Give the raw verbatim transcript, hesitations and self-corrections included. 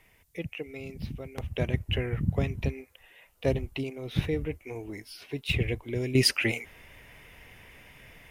It remains one of director Quentin Tarantino's favorite movies, which he regularly screens.